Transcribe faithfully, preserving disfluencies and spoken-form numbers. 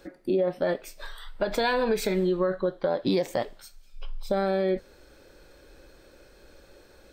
E F X. But today I'm going to be showing you work with the E F X. So